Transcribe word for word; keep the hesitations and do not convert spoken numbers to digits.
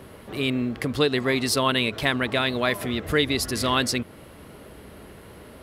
in completely redesigning a camera, going away from your previous designs and